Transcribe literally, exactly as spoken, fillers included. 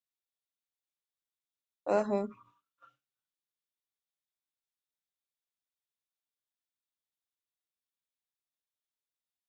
Aham.